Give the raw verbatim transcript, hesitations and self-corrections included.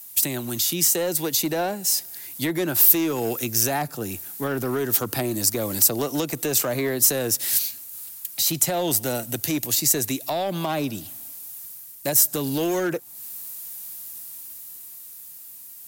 Understand, when she says what she does, you're gonna feel exactly where the root of her pain is going. And so look, look at this right here. It says, she tells the, the people, she says, the Almighty, that's the Lord